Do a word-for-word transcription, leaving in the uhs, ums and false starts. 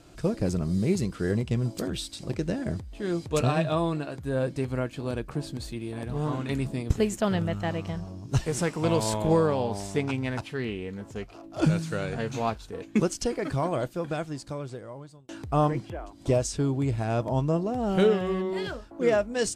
Cook has an amazing career, and he came in first. Look at there. True, but I own uh, the David Archuleta Christmas C D, and I don't oh. own anything. Please don't admit that again. It's like a little oh. squirrel singing in a tree, and it's like... That's right. I've watched it. Let's take a caller. I feel bad for these callers. They're always on... Um, Great show. Guess who we have on the line? Who? Who? We have Miss